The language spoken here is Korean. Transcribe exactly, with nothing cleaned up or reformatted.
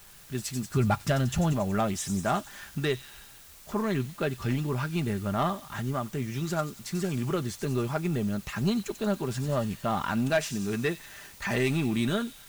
그래서 지금 그걸 막자는 청원이 막 올라가 있습니다. 근데 코로나십구까지 걸린 걸로 확인되거나 아니면 아무튼 유증상 증상 일부라도 있었던 걸 확인되면 당연히 쫓겨날 거로 생각하니까 안 가시는 거예요. 근데 다행히 우리는